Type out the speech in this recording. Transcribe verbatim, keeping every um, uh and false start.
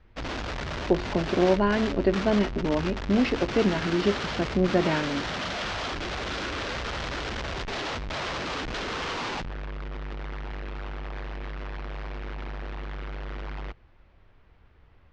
Po zkontrolování odevzdané úlohy může opět nahlížet ostatní zadání.